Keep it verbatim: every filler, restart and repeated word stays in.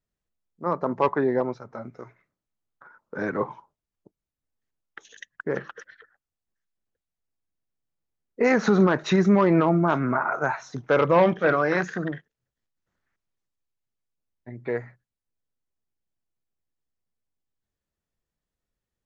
No, tampoco llegamos a tanto, pero ¿qué? Eso es machismo y no mamadas. Y perdón, pero eso en qué.